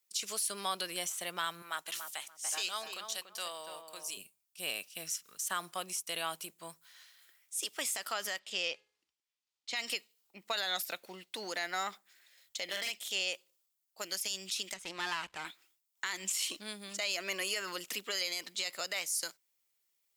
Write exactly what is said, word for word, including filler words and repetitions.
ci fosse un modo di essere mamma perfetta, sì, no? Un sì, concetto, un concetto così, che, che sa un po' di stereotipo. Sì, poi sta cosa che c'è anche un po' la nostra cultura, no? Cioè non è che quando sei incinta sei malata, anzi, mm-hmm. sai, almeno io avevo il triplo dell'energia che ho adesso.